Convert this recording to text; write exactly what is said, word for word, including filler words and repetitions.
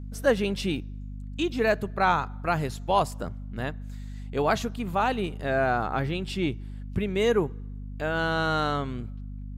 Antes da gente ir direto para a resposta, né, eu acho que vale uh, a gente primeiro uh,